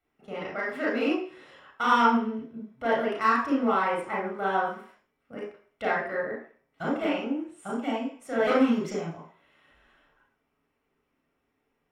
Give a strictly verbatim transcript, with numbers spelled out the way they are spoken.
can't work for me. Um, but like acting wise, I love like darker okay. things. Okay. So like, give me an example.